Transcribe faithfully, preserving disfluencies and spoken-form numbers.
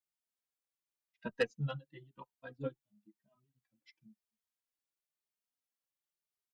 Stattdessen landet er jedoch bei Söldnern, die für Amerika bestimmt sind.